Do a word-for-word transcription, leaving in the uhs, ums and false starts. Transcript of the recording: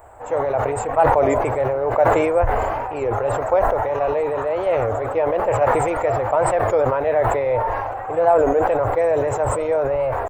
Que la principal política educativa y el presupuesto, que es la ley de leyes, efectivamente ratifica ese concepto, de manera que indudablemente nos queda el desafío de